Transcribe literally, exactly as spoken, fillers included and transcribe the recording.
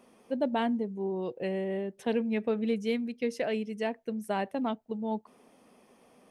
Arada ben de bu, eee, tarım yapabileceğim bir köşe ayıracaktım zaten, aklımı oku